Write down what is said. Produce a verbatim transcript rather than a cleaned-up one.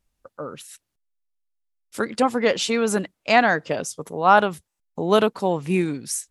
Earth. For, don't forget, she was an anarchist with a lot of political views.